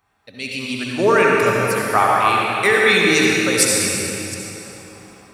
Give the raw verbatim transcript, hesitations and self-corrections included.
And making even more income with your property, Airbnb is the place to be.